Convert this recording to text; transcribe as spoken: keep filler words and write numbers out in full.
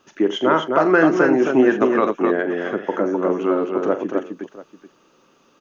wpieczna. Pan Mencen już niejednokrotnie pokazywał, że potrafi być